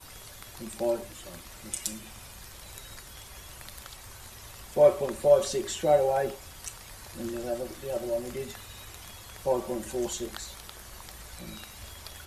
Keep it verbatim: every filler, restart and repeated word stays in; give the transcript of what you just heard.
and five, sorry, five point five six straight away, and the other, the other one we did five point four six.